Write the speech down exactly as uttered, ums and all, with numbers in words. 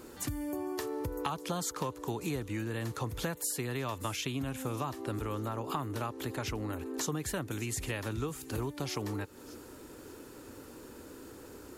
Atlas Copco erbjuder en komplett serie av maskiner för vattenbrunnar och andra applikationer som exempelvis kräver luftrotationer.